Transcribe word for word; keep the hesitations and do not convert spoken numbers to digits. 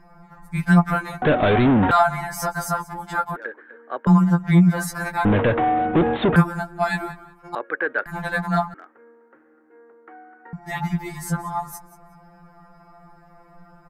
අපට දකින්න ලැබුණා.